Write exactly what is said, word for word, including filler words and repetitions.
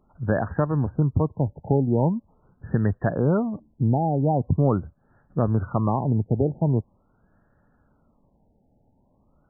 ועכשיו הם עושים פודקאסט כל יום שמתאר מה היה אתמול במלחמה. אני מקבל שם